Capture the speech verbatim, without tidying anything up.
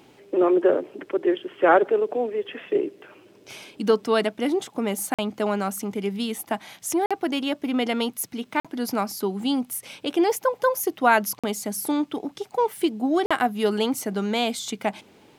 em nome da, do Poder Judiciário, pelo convite feito. E, doutora, para a gente começar, então, a nossa entrevista, a senhora poderia, primeiramente, explicar para os nossos ouvintes e que não estão tão situados com esse assunto o que configura a violência doméstica?